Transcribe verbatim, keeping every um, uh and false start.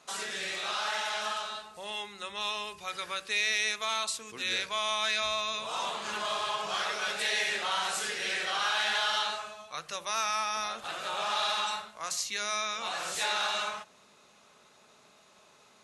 ओम नमो भगवते वासुदेवाय। ओम नमो भगवते वासुदेवाय। अथवा अस्य